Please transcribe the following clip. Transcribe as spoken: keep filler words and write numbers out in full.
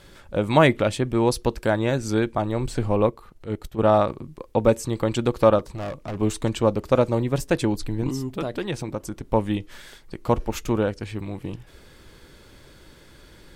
W mojej klasie było spotkanie z panią psycholog, która obecnie kończy doktorat, na, albo już skończyła doktorat na Uniwersytecie Łódzkim, więc to, tak. to nie są tacy typowi korposzczury, jak to się mówi.